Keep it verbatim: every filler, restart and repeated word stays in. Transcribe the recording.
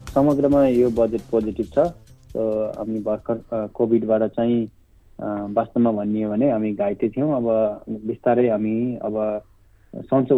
समग्रमा यो budget positive छ। हामी भर्खर कोभिडबाट चाहिँ वास्तवमा भन्ने हो भने हामी घाइते थियौँ। अब बिस्तारै हामी अब सन्चो